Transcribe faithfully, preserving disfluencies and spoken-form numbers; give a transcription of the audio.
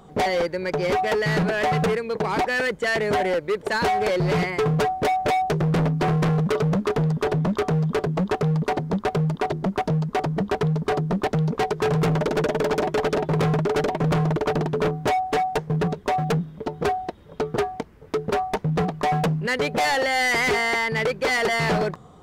எதுவுமே கேட்கல வேர்ல்டு திரும்ப பார்க்க வச்சாரு ஒரு பிப் சாங் இல்ல நடிக்கல நடிக்கல